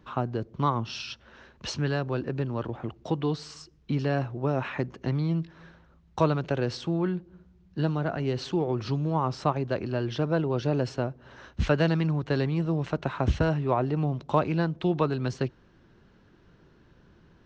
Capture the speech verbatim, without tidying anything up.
أحد اثني عشر. بسم الله والابن والروح القدس إله واحد أمين. قال متى الرسول: لما رأى يسوع الجموع صعد إلى الجبل وجلس، فدنا منه تلاميذه وفتح فاه يعلمهم قائلا: طوبى للمساكين